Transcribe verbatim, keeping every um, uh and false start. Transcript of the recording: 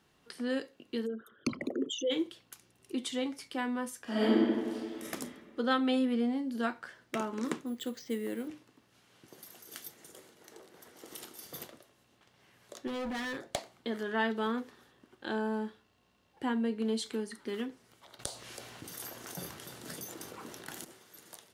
ya da üç renk. üç renk tükenmez kalem. Bu da Maybelline'in dudak balmı. Bunu çok seviyorum. Ray-Ban ya da Ray-Ban e, pembe güneş gözlüklerim.